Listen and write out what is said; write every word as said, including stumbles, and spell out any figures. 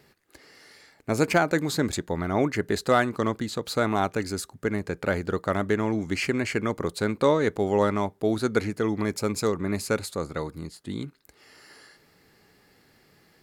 Na začátek musím připomenout, že pěstování konopí s obsahem látek ze skupiny tetrahydrokanabinolů vyšším než jedno procento je povoleno pouze držitelům licence od Ministerstva zdravotnictví.